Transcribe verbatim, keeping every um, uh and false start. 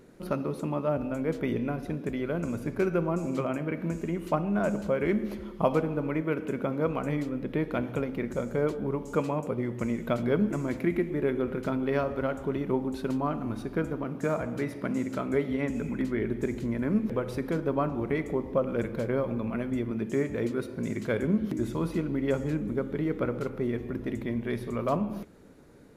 சந்தோஷமாக தான் இருந்தாங்க. இப்போ என்னாச்சுன்னு தெரியல. நம்ம சிக்கர் தமான் உங்கள் அனைவருக்குமே தெரியும், ஃபன்னாக இருப்பார். அவர் இந்த முடிவு எடுத்திருக்காங்க. மனைவி வந்துட்டு கண்கலக்கியிருக்காங்க, உருக்கமாக பதிவு பண்ணியிருக்காங்க. நம்ம கிரிக்கெட் வீரர்கள் இருக்காங்க இல்லையா, விராட் கோலி, ரோஹித் சர்மா, நம்ம சிக்கர் தமானுக்கு அட்வைஸ் பண்ணியிருக்காங்க ஏன் இந்த முடிவு எடுத்திருக்கீங்கன்னு. பட் சிக்கர் தமான் ஒரே கோட்பாடில் இருக்காரு, அவங்க மனைவியை வந்துட்டு டைவர்ஸ் பண்ணியிருக்காரு. இது சோசியல் மீடியாவில் மிகப்பெரிய பரபரப்பை ஏற்படுத்தியிருக்கு என்றே சொல்லலாம்.